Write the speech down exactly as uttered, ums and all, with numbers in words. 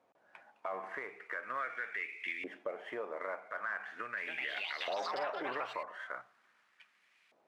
El fet que no es detecti dispersió de ratpenats d'una illa a l'altra ho reforça.